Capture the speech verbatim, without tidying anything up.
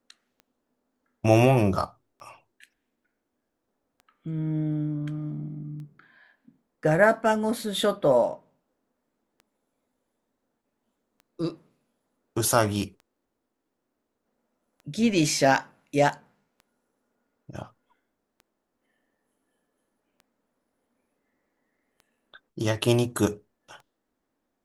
モモンガ。うーん。ガラパゴス諸島。う、ウサギ。ギリシャ、や。や、焼肉。